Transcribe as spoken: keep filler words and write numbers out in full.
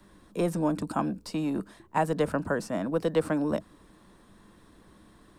is going to come to you as a different person with a different lip.